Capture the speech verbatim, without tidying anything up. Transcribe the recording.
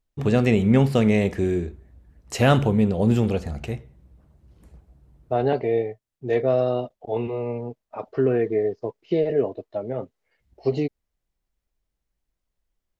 보장되는 익명성의 그 제한 범위는 어느 정도라 생각해? 만약에 내가 어느 악플러에게서 피해를 얻었다면 굳이